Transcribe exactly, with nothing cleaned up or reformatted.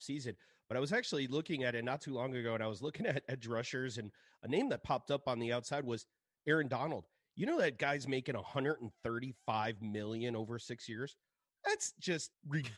season. But I was actually looking at it not too long ago, and I was looking at edge rushers, and a name that popped up on the outside was Aaron Donald. You know that guy's making one hundred thirty-five million dollars over six years? That's just ridiculous.